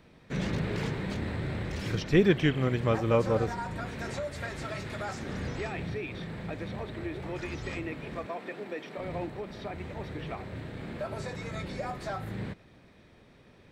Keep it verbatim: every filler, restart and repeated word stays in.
Ich verstehe den Typen noch nicht mal, so laut war das. Ja, ich sehe es. Als es ausgelöst wurde, ist der Energieverbrauch der Umweltsteuerung kurzzeitig ausgeschlagen. Da muss er die Energie abzapfen.